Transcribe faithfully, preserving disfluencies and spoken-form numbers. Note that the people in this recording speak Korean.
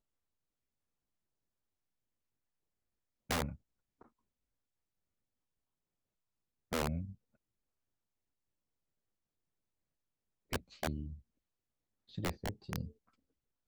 음, 음, 그치. 스트레스 했지.